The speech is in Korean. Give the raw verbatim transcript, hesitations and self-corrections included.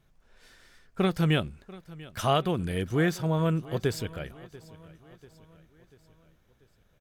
그렇다면 가도 내부의 상황은 어땠을까요?